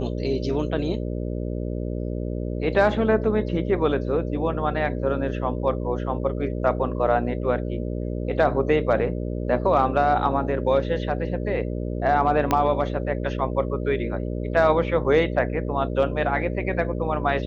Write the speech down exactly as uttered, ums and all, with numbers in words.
এই জীবনটা নিয়ে? এটা আসলে তুমি ঠিকই বলেছো, জীবন মানে এক ধরনের সম্পর্ক, সম্পর্ক স্থাপন করা, নেটওয়ার্কিং, এটা হতেই পারে। দেখো, আমরা আমাদের বয়সের সাথে সাথে আহ, আমাদের মা বাবার সাথে একটা সম্পর্ক তৈরি হয়, এটা অবশ্য হয়েই থাকে। তোমার জন্মের আগে থেকে দেখো তোমার মায়ের